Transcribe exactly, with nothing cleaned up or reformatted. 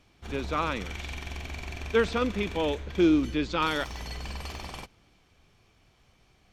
desires. There are some people who desire